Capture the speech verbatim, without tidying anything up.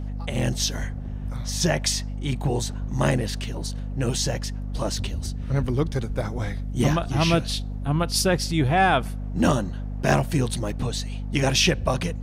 Answer. Sex equals minus kills. No sex plus kills. I never looked at it that way. Yeah, How, mu how much? How much sex do you have? None. Battlefield's my pussy. You got a shit bucket?